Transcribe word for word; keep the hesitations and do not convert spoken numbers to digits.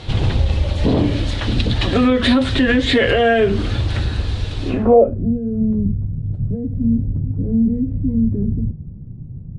I would have to look at um, what um,